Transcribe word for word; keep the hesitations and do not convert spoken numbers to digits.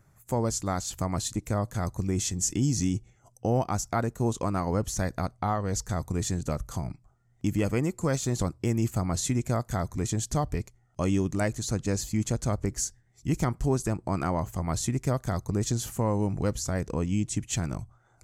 forward slash pharmaceutical calculations easy, or as articles on our website at r s calculations dot com. If you have any questions on any pharmaceutical calculations topic, or you would like to suggest future topics, you can post them on our Pharmaceutical Calculations Forum website or YouTube channel.